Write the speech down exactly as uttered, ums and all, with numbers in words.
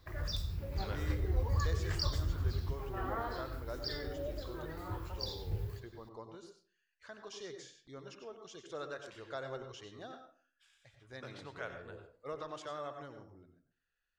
Τέσσερις που πήγαν στο τελικό του για να κάνουν μεγαλύτερη στο three point contest είχαν είκοσι έξι. Η Ιονέσκο έβαλε είκοσι έξι. Τώρα εντάξει, ο Κάρι έβαλε είκοσι εννιά. Δεν είναι ο Κάρι. Ρώτα μας κανένα πνεύμα που λένε.